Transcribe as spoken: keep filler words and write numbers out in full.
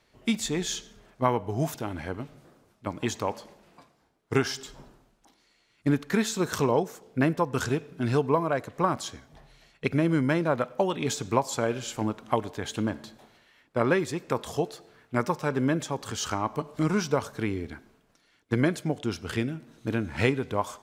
iets is waar we behoefte aan hebben, dan is dat rust. In het christelijk geloof neemt dat begrip een heel belangrijke plaats in. Ik neem u mee naar de allereerste bladzijdes van het Oude Testament. Daar lees ik dat God, nadat hij de mens had geschapen, een rustdag creëerde. De mens mocht dus beginnen met een hele dag